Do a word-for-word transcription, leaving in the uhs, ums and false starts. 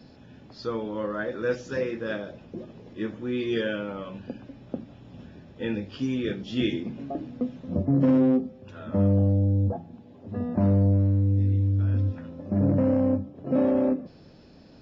So, all right, let's say that if we, um, in the key of G, uh,